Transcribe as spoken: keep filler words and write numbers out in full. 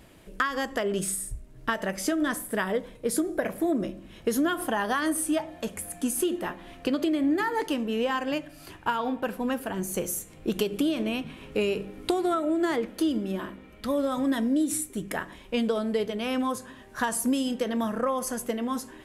Agatha Liz. Atracción astral es un perfume, es una fragancia exquisita que no tiene nada que envidiarle a un perfume francés y que tiene eh, toda una alquimia, toda una mística en donde tenemos jazmín, tenemos rosas, tenemos